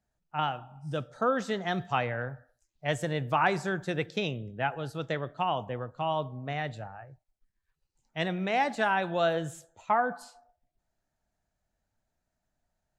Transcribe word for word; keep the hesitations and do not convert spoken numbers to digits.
uh, the Persian Empire as an advisor to the king. That was what they were called. They were called magi. And a magi was part